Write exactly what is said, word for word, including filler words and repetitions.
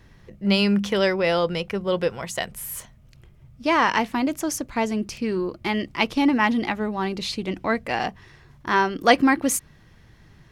named killer whale make a little bit more sense. Yeah, I find it so surprising too, and I can't imagine ever wanting to shoot an orca. Um, like Mark was